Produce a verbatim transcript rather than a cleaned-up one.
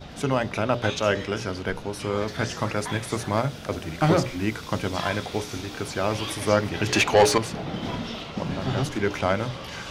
Ist ja nur ein kleiner Patch eigentlich, also der große Patch kommt erst nächstes Mal. Also die große Aha. League, kommt ja mal eine große League des Jahres sozusagen, die richtig groß ist. Und dann ganz viele kleine.